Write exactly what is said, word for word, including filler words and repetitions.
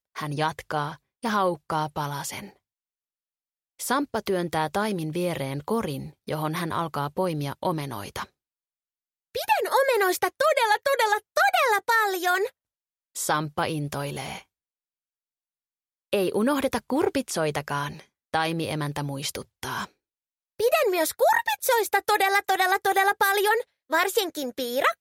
Hän jatkaa ja haukkaa palasen. Samppa työntää Taimin viereen korin, johon hän alkaa poimia omenoita. Pidän omenoista todella, todella, todella paljon, Samppa intoilee. Ei unohdeta kurpitsoitakaan, Taimi-emäntä muistuttaa. Pidän myös kurpitsoista todella, todella, todella paljon, varsinkin piirakkaa